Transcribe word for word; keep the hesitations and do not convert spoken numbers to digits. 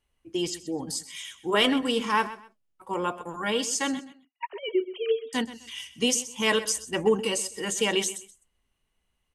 these wounds. When we have collaboration, this helps the wound care specialist